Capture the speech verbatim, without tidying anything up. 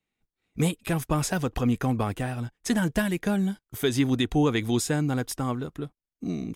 Mais quand vous pensez à votre premier compte bancaire, tu sais, dans le temps à l'école, là, vous faisiez vos dépôts avec vos scènes dans la petite enveloppe. Là. Hum,